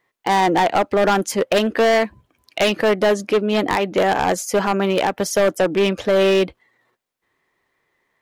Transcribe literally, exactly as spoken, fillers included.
and I upload onto Anchor. Anchor does give me an idea as to how many episodes are being played.